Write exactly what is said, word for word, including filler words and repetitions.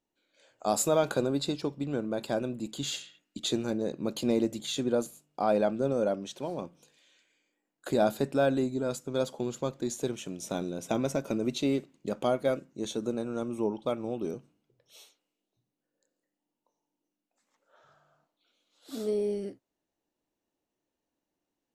Aslında ben kanaviçeyi çok bilmiyorum. Ben kendim dikiş için hani makineyle dikişi biraz ailemden öğrenmiştim ama kıyafetlerle ilgili aslında biraz konuşmak da isterim şimdi seninle. Sen mesela kanaviçeyi yaparken yaşadığın en önemli zorluklar ne oluyor? Ee,